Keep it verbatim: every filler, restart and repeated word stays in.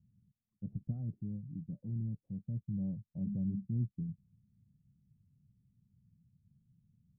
The society is only a professional organization.